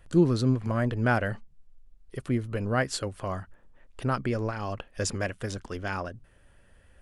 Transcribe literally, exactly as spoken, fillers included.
Dualism of mind and matter, if we've been right so far, cannot be allowed as metaphysically valid.